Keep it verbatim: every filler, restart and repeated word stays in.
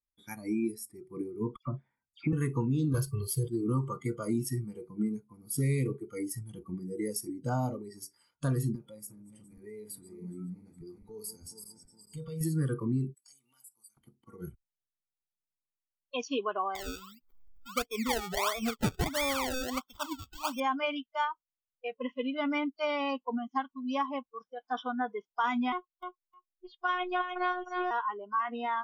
viajar ahí este, por Europa. ¿Qué me recomiendas conocer de Europa? ¿Qué países me recomiendas conocer? ¿O qué países me recomendarías evitar? O me dices, tal vez en el país también mucho que ver, solo hay una que dos cosas. ¿Qué países me recomiendas? Hay más cosas que por ver. Eh, sí, bueno, eh, dependiendo. En el caso de los que estamos de América, eh, preferiblemente comenzar tu viaje por ciertas zonas de España. España, Francia, Alemania,